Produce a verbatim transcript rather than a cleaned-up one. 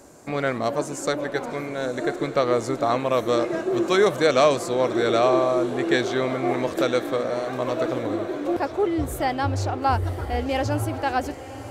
المهم المعفص الصيف اللي كتكون اللي كتكون تغازوت عامره بالضيوف ديالها والزوار ديالها اللي كيجيو من مختلف مناطق المغرب. كل سنه ما شاء الله المهرجان الصيفي تغازوت